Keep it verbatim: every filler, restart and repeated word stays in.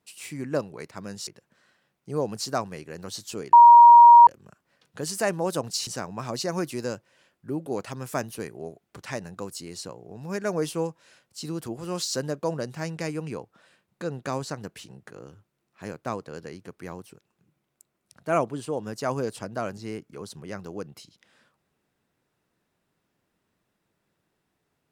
去认为他们是的，因为我们知道每个人都是罪人嘛。可是，在某种情况上，我们好像会觉得，如果他们犯罪，我不太能够接受。我们会认为说，基督徒或者说神的工人，他应该拥有更高尚的品格，还有道德的一个标准。当然，我不是说我们的教会的传道人这些有什么样的问题。